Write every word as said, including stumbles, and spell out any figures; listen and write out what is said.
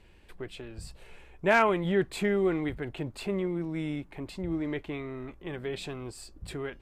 which is now in year two, and we've been continually, continually making innovations to it